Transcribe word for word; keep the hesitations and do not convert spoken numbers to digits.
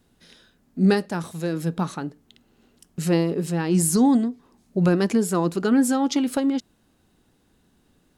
מתח ו- ופחד. ו- והאיזון הוא באמת לזהות, וגם לזהות שלפעמים יש